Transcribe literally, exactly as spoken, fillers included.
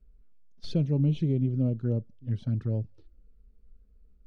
Central Michigan, even though I grew up near Central,